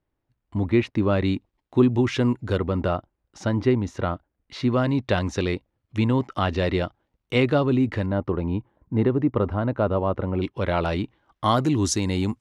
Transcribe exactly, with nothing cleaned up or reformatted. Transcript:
മുകേഷ് തിവാരി, കുൽഭൂഷൺ ഖർബന്ദ, സഞ്ജയ് മിശ്ര, ശിവാനി ടാങ്ക്സലെ, വിനോദ് ആചാര്യ, ഏകാവലി ഖന്ന തുടങ്ങി നിരവധി പ്രധാന കഥാപാത്രങ്ങളിൽ ഒരാളായി ആദിൽ ഹുസൈനെയും